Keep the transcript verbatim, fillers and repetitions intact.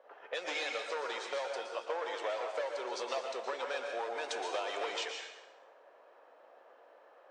In the end, authorities felt it, authorities rather felt it was enough to bring him in for a mental evaluation.